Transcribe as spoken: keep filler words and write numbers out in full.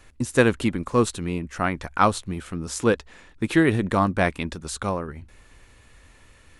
Instead of keeping close to me and trying to oust me from the slit, the curate had gone back into the scullery.